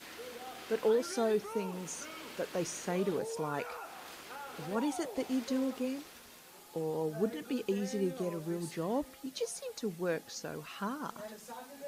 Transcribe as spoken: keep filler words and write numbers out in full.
But also things that they say to us like, what is it that you do again? Or wouldn't it be easy to get a real job? You just seem to work so hard.